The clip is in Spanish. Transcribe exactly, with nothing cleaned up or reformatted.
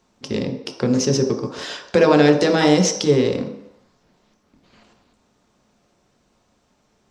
que, que conocí hace poco. Pero bueno, el tema es que